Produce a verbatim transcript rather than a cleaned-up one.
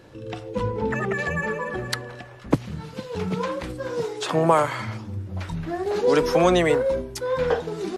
정말 우리 부모님이